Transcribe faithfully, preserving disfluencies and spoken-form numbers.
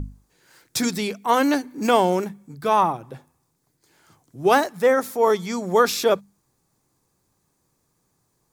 to the unknown God. What therefore you worship